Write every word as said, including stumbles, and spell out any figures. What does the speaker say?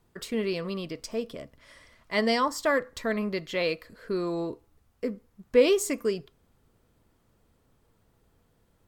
opportunity and we need to take it. And they all start turning to Jake, who basically